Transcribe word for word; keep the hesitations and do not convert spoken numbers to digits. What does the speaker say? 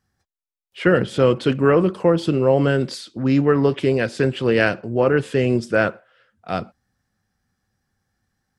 Sure. So to grow the course enrollments, we were looking essentially at what are things that uh,